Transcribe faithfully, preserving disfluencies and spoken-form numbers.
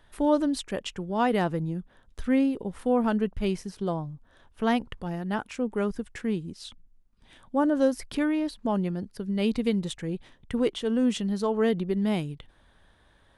Four of them stretched a wide avenue, three or four hundred paces long, flanked by a natural growth of trees. One of those curious monuments of native industry to which allusion has already been made.